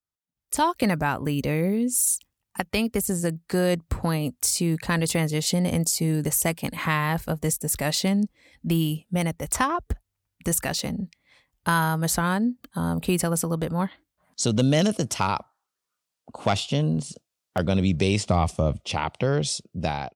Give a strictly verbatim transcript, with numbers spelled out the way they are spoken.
Talking about leaders, I think this is a good point to kind of transition into the second half of this discussion, the men at the top discussion. Um, Hassan, um, can you tell us a little bit more? So the men at the top questions are going to be based off of chapters that